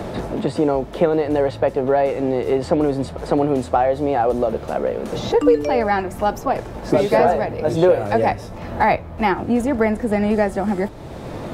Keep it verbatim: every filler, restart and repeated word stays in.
just, you know, killing it in their respective right, and is someone who's someone who inspires me, I would love to collaborate with them. Should we play a round of Celeb Swipe? Are you guys ready? Let's do it. Okay. Yes. All right. Now, use your brains because I know you guys don't have your